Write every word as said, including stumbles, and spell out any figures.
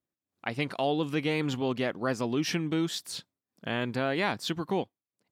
I think all of the games will get resolution boosts, and uh, yeah, it's super cool.